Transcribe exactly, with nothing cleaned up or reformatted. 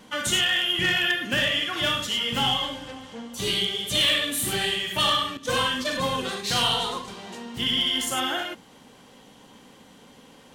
签约内容要记牢，体检随访专家不能少。第三。